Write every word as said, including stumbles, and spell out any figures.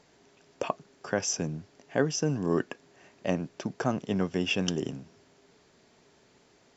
Park Crescent Harrison Road and Tukang Innovation Lane